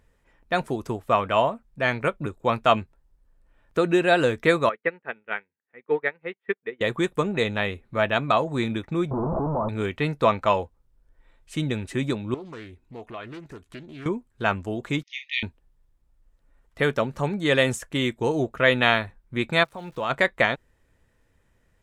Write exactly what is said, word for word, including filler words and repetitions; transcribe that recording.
đang phụ thuộc vào đó đang rất được quan tâm. Tôi đưa ra lời kêu gọi chân thành rằng hãy cố gắng hết sức để giải quyết vấn đề này và đảm bảo quyền được nuôi dưỡng của mọi người trên toàn cầu. Xin đừng sử dụng lúa mì, một loại lương thực chính yếu, làm vũ khí chiến tranh. Theo Tổng thống Zelensky của Ukraine, việc Nga phong tỏa các cảng